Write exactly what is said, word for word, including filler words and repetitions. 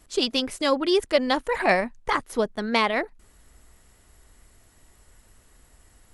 She thinks nobody's good enough for her. That's what's the matter.